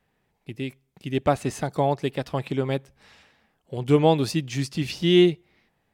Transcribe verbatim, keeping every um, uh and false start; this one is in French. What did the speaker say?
qui, dé, qui dépassent les cinquante, les quatre-vingts kilomètres. On demande aussi de justifier